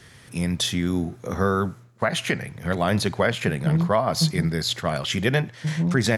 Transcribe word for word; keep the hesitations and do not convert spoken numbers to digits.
into her questioning, her lines of questioning mm-hmm. on cross mm-hmm. in this trial. She didn't mm-hmm. present